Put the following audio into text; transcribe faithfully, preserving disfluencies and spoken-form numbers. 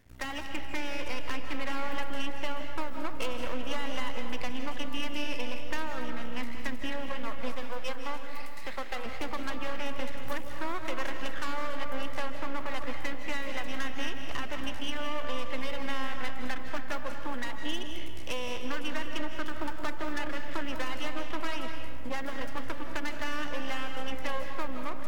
tales que se eh, han generado en la provincia de Osorno. Eh, hoy día la, el mecanismo que tiene el Estado, y en ese sentido, bueno, desde el gobierno se fortaleció con mayores presupuestos, se ve reflejado en la provincia de Osorno con la presencia del avión A T, ha permitido eh, tener una, una respuesta oportuna y eh, no olvidar que nosotros somos parte de una red solidaria en nuestro país. Ya los recursos que están acá en la provincia de Osorno